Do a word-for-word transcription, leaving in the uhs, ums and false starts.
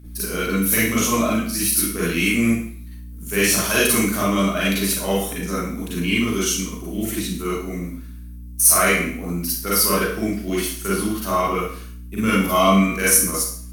äh, dann fängt man schon an, sich zu überlegen, welche Haltung kann man eigentlich auch in seinen unternehmerischen und beruflichen Wirkungen zeigen. Und das war der Punkt, wo ich versucht habe, immer im Rahmen dessen, was